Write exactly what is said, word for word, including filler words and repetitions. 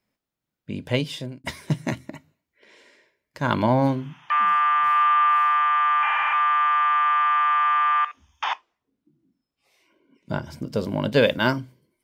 Be patient. Come on. That doesn't want to do it now.